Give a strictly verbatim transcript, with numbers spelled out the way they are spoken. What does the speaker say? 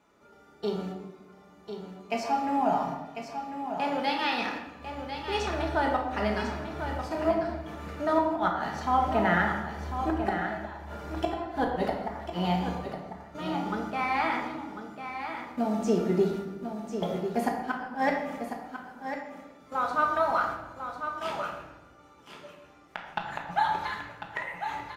อิงอิงแกชอบนู่เหรอแกชอบนู่เหรอแกรู้ได้ไงอ่ะแกรู้ได้ไงนี่ฉันไม่เคยบอกพันเลยนะฉันไม่เคยบอกพันเลยนะนู่อ่ะชอบแกนะชอบแกนะแกเหิดด้วยกันไงเหิดด้วยกันไม่ของมังแกไม่ของมังแกลองจีบดูดิลองจีบดูดิไปสักพักเอิร์ดไปสักพักเอิร์ดเราชอบนู่อ่ะเราชอบนู่อ่ะ